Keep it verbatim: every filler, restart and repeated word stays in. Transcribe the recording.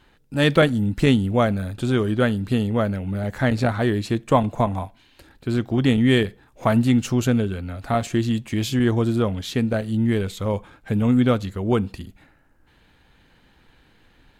那一段影片以外呢，就是有一段影片以外呢，我们来看一下还有一些状况哈，就是古典乐环境出身的人呢，他学习爵士乐或是这种现代音乐的时候，很容易遇到几个问题。